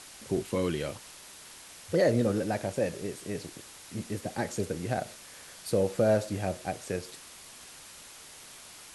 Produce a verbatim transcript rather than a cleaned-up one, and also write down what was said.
portfolio. Yeah, you know, like I said, it's it's it's the access that you have. So first you have access to